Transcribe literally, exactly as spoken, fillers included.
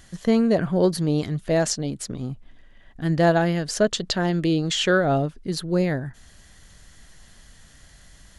The thing that holds me and fascinates me, and that I have such a time being sure of, is where.